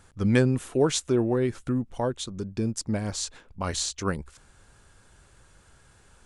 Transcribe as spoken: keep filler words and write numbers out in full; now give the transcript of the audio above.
The men forced their way through parts of the dense mass by strength.